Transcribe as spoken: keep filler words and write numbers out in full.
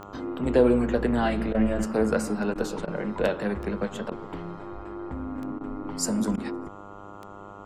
तुम्ही त्यावेळी म्हटलं ते मी ऐकलं आणि आज खरंच असं झालं तसं झालं आणि त्या व्यक्तीला पश्चाताप होतो. समजून घ्या.